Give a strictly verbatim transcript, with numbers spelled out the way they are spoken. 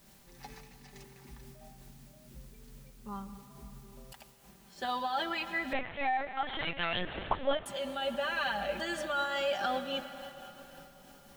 Wow. So while I wait for Victor, I'll show you guys what's in my bag. This is my L V